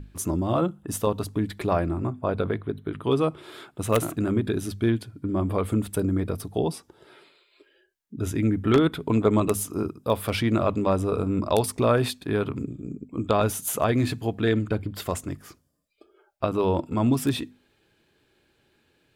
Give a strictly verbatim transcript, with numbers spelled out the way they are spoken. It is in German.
Ganz normal ist dort das Bild kleiner. Ne? Weiter weg wird das Bild größer. Das heißt, ja. in der Mitte ist das Bild in meinem Fall fünf Zentimeter zu groß. Das ist irgendwie blöd. Und wenn man das äh, auf verschiedene Art und Weise ähm, ausgleicht, ja, und da ist das eigentliche Problem, da gibt es fast nichts. Also man muss sich